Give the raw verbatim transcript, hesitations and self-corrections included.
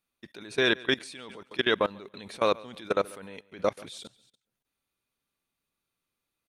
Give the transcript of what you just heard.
digitaliseerib kõik sinu poolt kirja pandu ning saadab nutitelefoni või tahvlisse.